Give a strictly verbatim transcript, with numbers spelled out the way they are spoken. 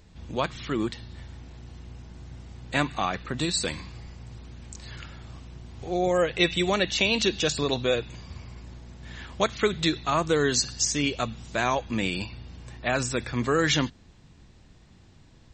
What fruit am I producing? Or if you want to change it just a little bit, what fruit do others see about me as the conversion